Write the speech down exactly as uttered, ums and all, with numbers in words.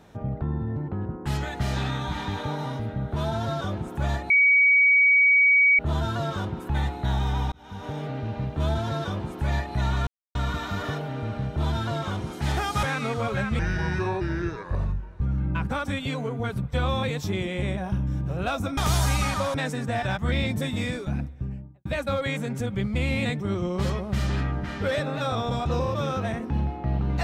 I come to you with words of joy and cheer. Love's the most evil message that I bring to you. There's no reason to be mean and cruel. Spread love all over land.